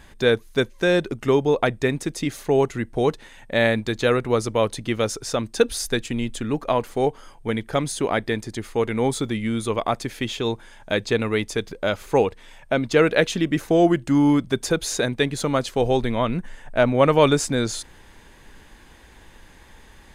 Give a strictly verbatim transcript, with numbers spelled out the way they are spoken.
the, the third global identity fraud report. And uh, Jared was about to give us some tips that you need to look out for when it comes to identity fraud and also the use of artificial uh, generated uh, fraud. Um, Jared, actually, before we do the tips, and thank you so much for holding on, um, one of our listeners